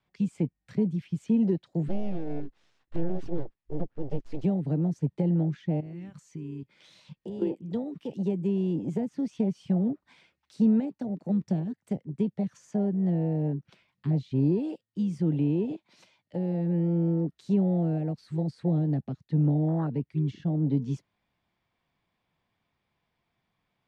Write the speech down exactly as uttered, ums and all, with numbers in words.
qui c'est très difficile de trouver euh, un logement. Beaucoup d'étudiants, vraiment, c'est tellement cher. C'est... Et oui. donc, il y a des associations qui mettent en contact des personnes euh, âgées, isolées, euh, qui ont euh, alors souvent soit un appartement avec une chambre de disponibilité,